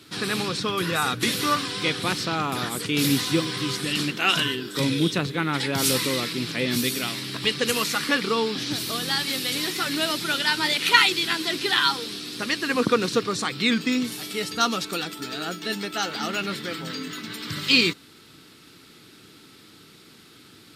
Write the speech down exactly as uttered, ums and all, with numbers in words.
Tenemos hoy a Víctor. ¿Qué pasa? Aquí mis yonkis del metal, con muchas ganas de darlo todo aquí en Hiding Underground. También tenemos a Hellrose. Hola, bienvenidos a un nuevo programa de Hiding Underground. También tenemos con nosotros a Guilty. Aquí estamos con la actualidad del metal, ahora nos vemos. Y...